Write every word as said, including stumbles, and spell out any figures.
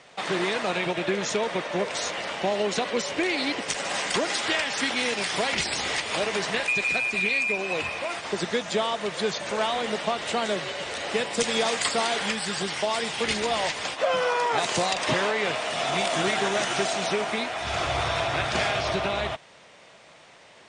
In, unable to do so, but Brooks follows up with speed. Brooks dashing in, and Price out of his net to cut the angle. It was a good job of just corralling the puck, trying to get to the outside, uses his body pretty well. That Bob Perry, a neat redirect to Suzuki. That pass denied.